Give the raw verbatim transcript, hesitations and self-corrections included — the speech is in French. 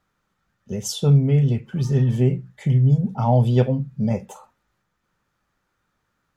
Les sommets les plus élevés culminent à environ mètres.